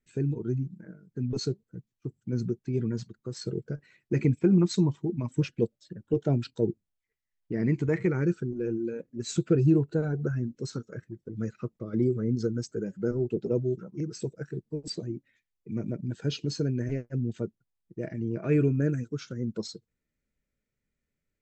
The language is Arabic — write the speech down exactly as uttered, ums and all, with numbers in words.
الفيلم اوريدي تنبسط، هتشوف ناس بتطير وناس بتكسر وبتاع. لكن الفيلم نفسه ما فيه- ما فيهوش بلوت، يعني البلوت بتاعه مش قوي. يعني انت داخل عارف ال- ال- السوبر هيرو بتاعك ده هينتصر في اخر الفيلم، هيتحط عليه وهينزل ناس تدغدغه وتضربه ومش عارف ايه، بس هو في اخر القصه هي ما, ما ما فيهاش مثلا نهايه مفاجاه. يعني ايرون مان هيخش هينتصر.